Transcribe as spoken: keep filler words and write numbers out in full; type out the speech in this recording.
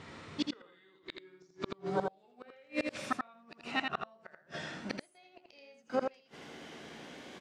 show you is the rollaway from Ken Oliver. This thing is great.